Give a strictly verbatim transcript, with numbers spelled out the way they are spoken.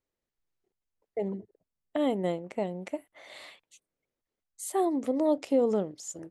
Aynen kanka. Sen bunu okuyor olur musun?